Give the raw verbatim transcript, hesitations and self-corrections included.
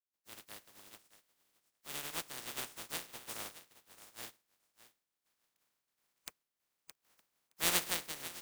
やりたいと思います。お邪魔待って始めますので、心合わせてください。